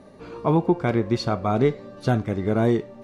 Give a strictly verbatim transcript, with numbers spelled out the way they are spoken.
अबको कार्य दिशा बारे जानकारी गराए।